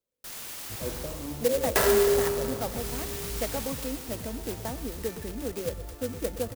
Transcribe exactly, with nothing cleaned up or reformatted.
Đến tại trạm hy vọng khai thác sẽ có bố trí hệ thống biển báo hiệu đường thủy nội địa hướng dẫn cho